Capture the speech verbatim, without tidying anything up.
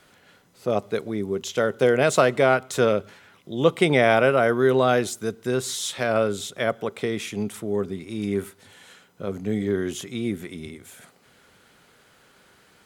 thought that we would start there. And as I got uh, looking at it, I realized that this has application for the eve of New Year's Eve Eve.